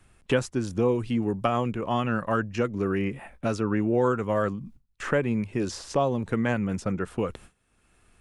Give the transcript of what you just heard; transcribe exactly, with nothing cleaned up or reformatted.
just as though he were bound to honor our jugglery as a reward of our treading his solemn commandments underfoot.